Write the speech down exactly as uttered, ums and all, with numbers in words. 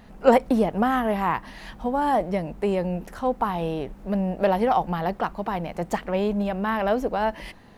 ละเอียดมากเลยค่ะเพราะว่าอย่างเตียงเข้าไปมันเวลาที่เราออกมาแล้วกลับเข้าไปเนี่ยจะจัดไว้เนียมมากแล้วรู้สึกว่า